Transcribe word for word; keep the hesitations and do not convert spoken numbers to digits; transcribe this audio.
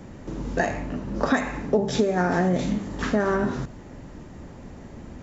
like quite okay lah like that ya